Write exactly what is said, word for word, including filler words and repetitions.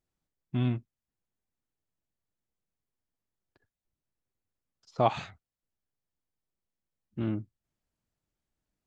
امم. صح. امم.